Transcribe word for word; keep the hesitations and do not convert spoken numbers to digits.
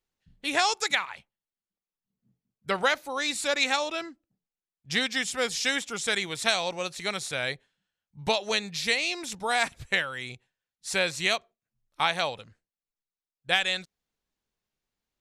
He held the guy. The referee said he held him. Juju Smith-Schuster said he was held. What is he going to say? But when James Bradberry says, yep, I held him, that ends.